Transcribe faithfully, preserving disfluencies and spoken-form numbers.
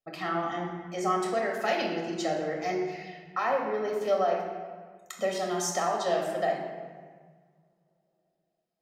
account and is on Twitter fighting with each other. And I really feel like there's a nostalgia for that